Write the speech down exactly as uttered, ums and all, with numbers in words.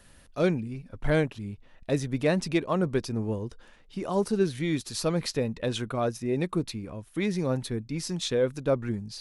Only, apparently, as he began to get on a bit in the world, he altered his views to some extent as regards the iniquity of freezing onto a decent share of the doubloons.